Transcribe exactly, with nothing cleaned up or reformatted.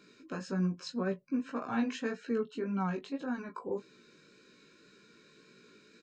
bei seinem zweiten Verein Sheffield United eine große